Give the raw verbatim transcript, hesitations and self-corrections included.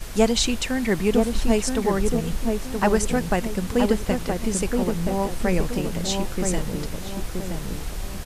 Yet as she turned her beautiful face towards me, I was struck by the complete effect of physical and moral frailty that she presented.